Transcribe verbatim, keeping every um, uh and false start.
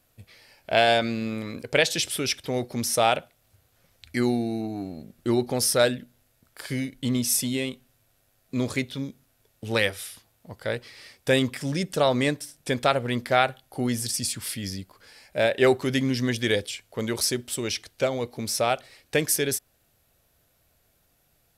Um, para estas pessoas que estão a começar, eu, eu aconselho que iniciem num ritmo leve, ok? Têm que literalmente tentar brincar com o exercício físico. Uh, é o que eu digo nos meus diretos. Quando eu recebo pessoas que estão a começar, tem que ser assim.